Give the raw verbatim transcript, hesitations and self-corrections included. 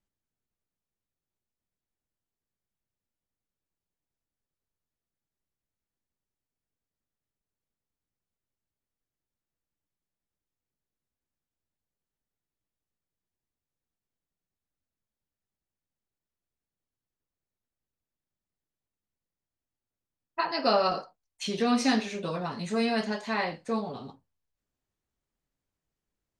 他那个体重限制是多少？你说因为它太重了吗？